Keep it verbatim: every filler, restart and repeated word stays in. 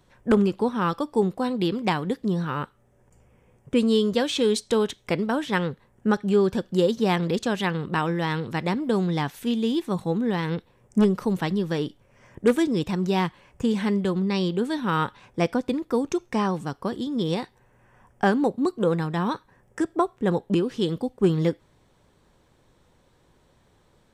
đồng nghiệp của họ có cùng quan điểm đạo đức như họ. Tuy nhiên, giáo sư Stoltz cảnh báo rằng mặc dù thật dễ dàng để cho rằng bạo loạn và đám đông là phi lý và hỗn loạn, nhưng không phải như vậy. Đối với người tham gia, thì hành động này đối với họ lại có tính cấu trúc cao và có ý nghĩa. Ở một mức độ nào đó, cướp bóc là một biểu hiện của quyền lực.